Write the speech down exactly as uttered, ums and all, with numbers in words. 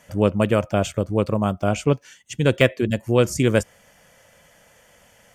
Volt magyar társulat, volt román társulat, és mind a kettőnek volt szilveszter